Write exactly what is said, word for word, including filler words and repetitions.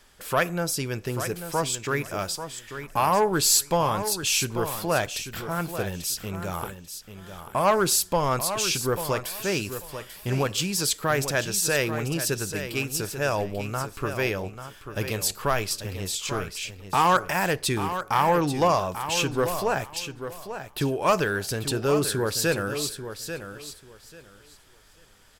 frighten us, even things that frustrate us, our response should reflect confidence in God. Our response should reflect faith in what Jesus Christ had to say when he said that the gates of hell will not prevail against Christ and his church. Our attitude, our love should reflect to others and to those who are sinners